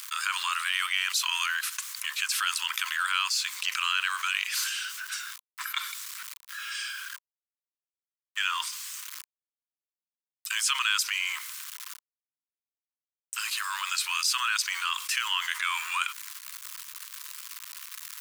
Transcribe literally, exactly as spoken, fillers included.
have a lot of video games, so all your, your kids' friends want to come to your house, so you can keep an eye on everybody. You know, I mean, someone asked me, I can't remember when this was, someone asked me not too long ago what,